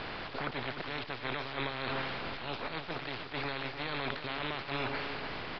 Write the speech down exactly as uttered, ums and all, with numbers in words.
gute Gespräch, dass wir noch einmal auch öffentlich signalisieren und klar machen,